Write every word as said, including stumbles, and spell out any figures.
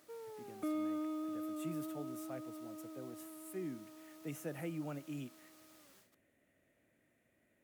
begins to make a difference. Jesus told the disciples once that there was food. They said, hey, you want to eat?